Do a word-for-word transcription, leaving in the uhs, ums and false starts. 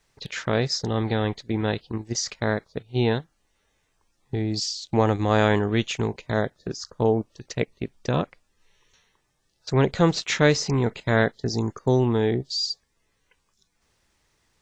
to trace, and I'm going to be making this character here, who's one of my own original characters called Detective Duck. So when it comes to tracing your characters in Cool Moves,